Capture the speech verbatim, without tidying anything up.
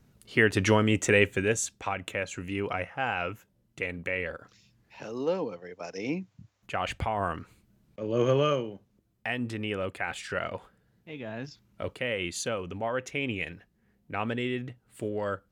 Here to join me today for this podcast review, I have Dan Bayer. Hello, everybody. Josh Parham. Hello, hello. And Danilo Castro. Hey, guys. Okay, so The Mauritanian, nominated for